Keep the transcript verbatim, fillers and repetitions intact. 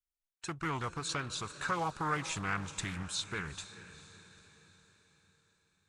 to build up a sense of cooperation and team spirit.